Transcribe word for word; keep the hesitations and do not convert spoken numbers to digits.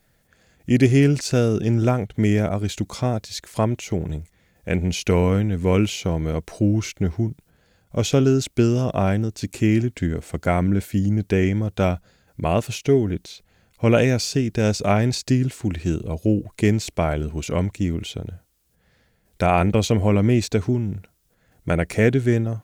I det hele taget en langt mere aristokratisk fremtoning end den støjende, voldsomme og prustende hund, og således bedre egnet til kæledyr for gamle, fine damer, der, meget forståeligt, holder af at se deres egen stilfuldhed og ro genspejlet hos omgivelserne. Der er andre, som holder mest af hunden. Man er kattevenner,